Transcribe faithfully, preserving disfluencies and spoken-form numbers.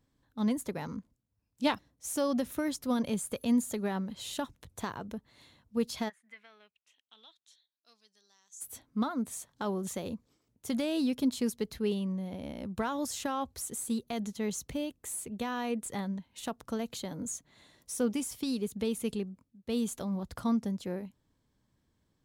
on Instagram. Yeah. So the first one is the Instagram shop tab, which has developed a lot over the last months, I will say. Today you can choose between uh, browse shops, see editors' picks, guides, and shop collections. So this feed is basically based on what content you're